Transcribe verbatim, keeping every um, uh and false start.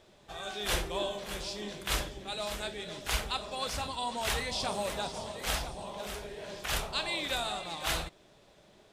بلا نبینیم عباسم آماده شهادت امیرم